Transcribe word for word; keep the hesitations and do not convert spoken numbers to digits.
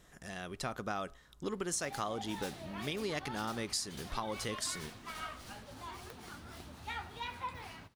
Uh, we talk about a little bit of psychology, but mainly economics and, and politics and